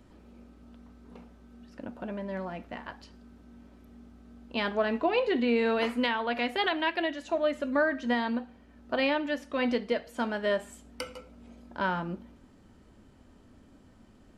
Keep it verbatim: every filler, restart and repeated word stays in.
Just gonna put them in there like that. And what I'm going to do is now, like I said, I'm not gonna just totally submerge them, but I am just going to dip some of this um,